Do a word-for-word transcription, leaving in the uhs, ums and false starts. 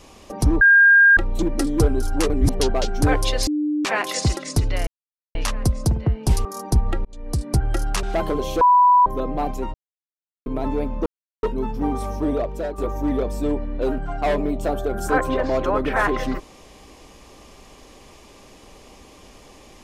To be honest, what you know about drill? Purchase tracks today. Back on the show, the mountain. Man, you ain't got no drills. Free up tags or free up suit. And how many times do I ever say to your margin, I give a shit you.